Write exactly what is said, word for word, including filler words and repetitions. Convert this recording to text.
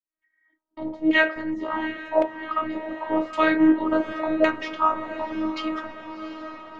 Entweder können Sie einem Formular mit Folgen oder Verlangstrafen notieren.